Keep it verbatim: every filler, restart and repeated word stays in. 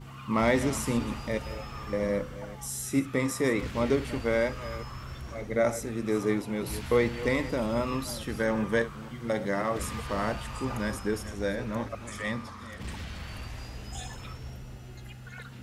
Mas assim, é, é, se pense aí, quando eu tiver, a graça de Deus aí, os meus oitenta anos, tiver um velho legal, simpático, né? Se Deus quiser, não rabugento,